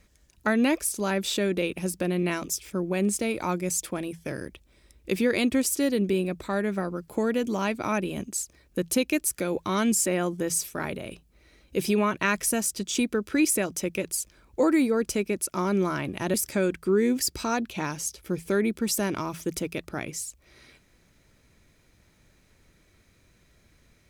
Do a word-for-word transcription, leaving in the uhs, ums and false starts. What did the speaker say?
Our next live show date has been announced for Wednesday, August twenty-third. If you're interested in being a part of our recorded live audience, the tickets go on sale this Friday. If you want access to cheaper pre-sale tickets, order your tickets online at us code GroovesPodcast for thirty percent off the ticket price.